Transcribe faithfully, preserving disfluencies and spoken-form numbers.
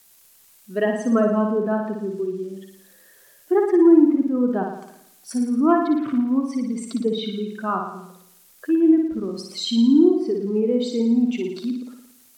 Vrea să mai vadă odată pe boier, vrea să-l mai întrebe odată, să-l roage frumos să-i deschidă și lui capul, că el e prost și nu se dumirește în niciun chip